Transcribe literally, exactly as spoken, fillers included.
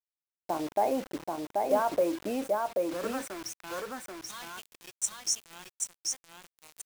सांगता येते सांगता यापैकी यापैकी सर्व संस्कार